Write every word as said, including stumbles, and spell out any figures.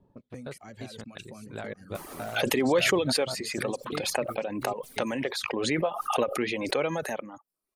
Atribueixo l'exercici de la potestat parental de manera exclusiva a la progenitora materna.